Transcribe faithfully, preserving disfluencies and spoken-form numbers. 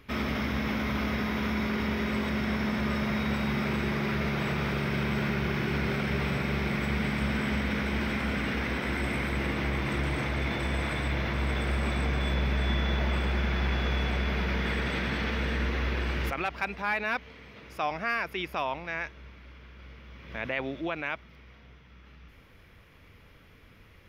สำหรับคันท้ายนะครับสองห้าสี่สองนะฮะแดวูอ้วนนะครับ